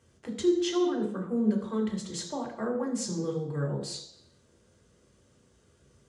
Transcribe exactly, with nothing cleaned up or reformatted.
The two children for whom the contest is fought are winsome little girls.